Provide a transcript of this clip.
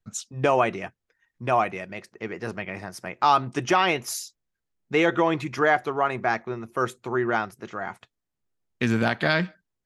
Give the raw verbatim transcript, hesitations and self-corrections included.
No idea. No idea. It makes it doesn't make any sense to me. Um, the Giants, they are going to draft a running back within the first three rounds of the draft. Is it that guy?